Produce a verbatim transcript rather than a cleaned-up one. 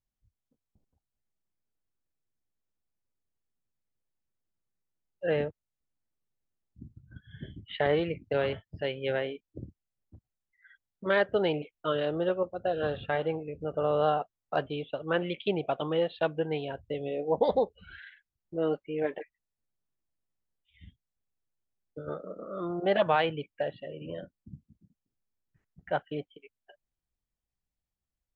अरे, शायरी लिखते हो भाई, सही है भाई। मैं तो नहीं लिखता हूँ यार, मेरे को पता है ना, शायरी लिखना थोड़ा सा अजीब सा, मैं लिख ही नहीं पाता, मेरे शब्द नहीं आते मेरे को। मैं उसी में अटक- हाँ, मेरा भाई लिखता है शायरियाँ, काफी अच्छी लिखता